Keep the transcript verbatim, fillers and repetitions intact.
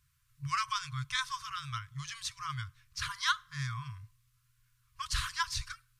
뭐라고 하는 거예요? 깨서서라는 말 요즘식으로 하면 자냐? 예요. 너 자냐 지금?